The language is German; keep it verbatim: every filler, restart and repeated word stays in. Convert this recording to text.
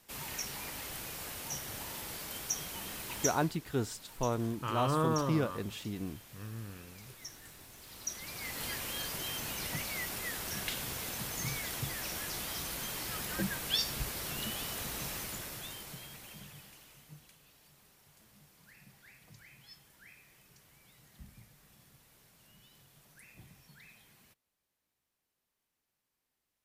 für Antichrist von ah. Lars von Trier entschieden. Hm.